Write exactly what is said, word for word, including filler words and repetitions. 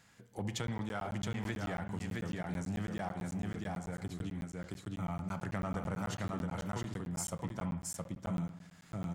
Obyčajní ľudia, obyčajní vedia, ako nevedia, nevedia, nevedia, nevedia, keď chodím, keď chodím napríklad na prednášky, na prednášky, tak sa pýtam, sa pýtam